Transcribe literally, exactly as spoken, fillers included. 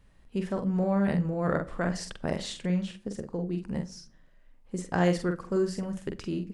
He felt more and more oppressed by a strange physical weakness. His eyes were closing with fatigue.